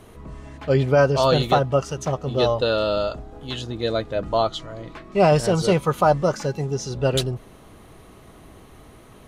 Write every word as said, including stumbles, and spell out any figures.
Oh, you'd rather spend oh, you five get, bucks at Taco you Bell. Get the, you usually get like that box, right? Yeah, I'm saying for five bucks, I think this is better than